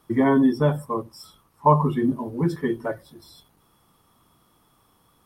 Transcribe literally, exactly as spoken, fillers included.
He began his efforts focusing on whiskey taxis.